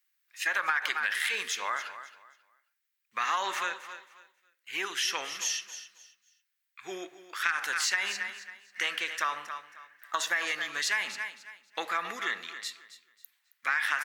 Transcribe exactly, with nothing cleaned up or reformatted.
Verder maak ik me geen zorgen. Behalve, heel soms, hoe gaat het zijn, denk ik dan, als wij er niet meer zijn? Ook haar moeder niet. Waar gaat